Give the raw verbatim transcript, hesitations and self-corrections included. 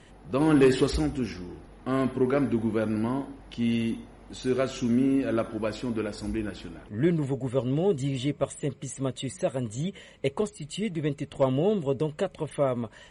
Dans les soixante jours, un programme de gouvernement qui sera soumis à l'approbation de l'Assemblée nationale. Le nouveau gouvernement, dirigé par Saint-Sulpice Mathieu Sarandi, est constitué de vingt-trois membres, dont quatre femmes.